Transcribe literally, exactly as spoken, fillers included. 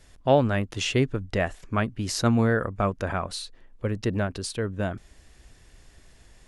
All night the shape of death might be somewhere about the house, but it did not disturb them.